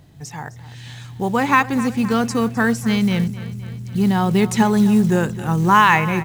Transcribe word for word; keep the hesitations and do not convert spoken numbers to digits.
It's hard. Well, what happens if you go to a person and, you know, they're telling you the a lie? They